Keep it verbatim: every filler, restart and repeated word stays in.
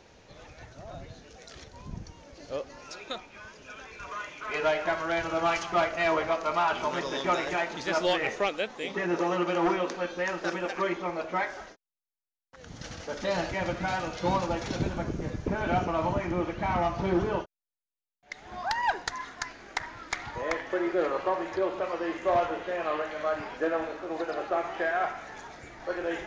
Oh. Here they come around to the main straight now. We've got the marshal, Mister Johnny Jacobs. He's just light in front, that thing. He said there's a little bit of wheel slip there. There's a bit of grease on the track. But down at Gavin Taylor's corner, they did a bit of a curd up, and I believe there was a car on two wheels. Yeah, pretty good. It'll probably kill some of these drivers down, I reckon, ladies and gentlemen. A little bit of a sun shower. Look at these.